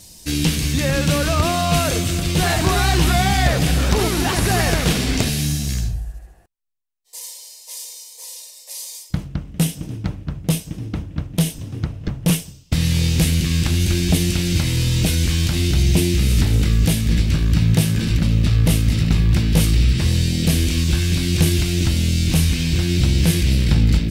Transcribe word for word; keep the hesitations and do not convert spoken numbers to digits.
Y el dolor se vuelve un placer.